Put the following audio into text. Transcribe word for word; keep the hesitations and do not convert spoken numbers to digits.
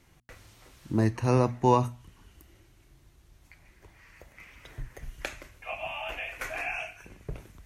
Meithal a puak.